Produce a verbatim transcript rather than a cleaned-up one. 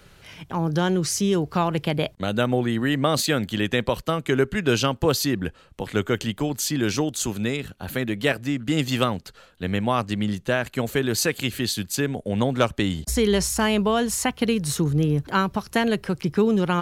On donne aussi au corps de cadets. Mme O'Leary mentionne qu'il est important que le plus de gens possible portent le coquelicot d'ici le jour de souvenir afin de garder bien vivante les mémoires des militaires qui ont fait le sacrifice ultime au nom de leur pays. C'est le symbole sacré du souvenir. En portant le coquelicot, nous